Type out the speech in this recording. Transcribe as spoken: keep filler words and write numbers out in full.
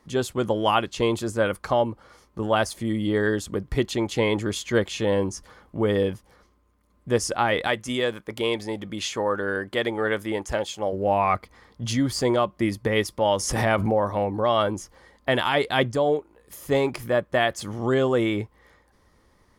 just with a lot of changes that have come the last few years with pitching change restrictions, with this I- idea that the games need to be shorter, getting rid of the intentional walk, juicing up these baseballs to have more home runs. And I, I don't think that that's really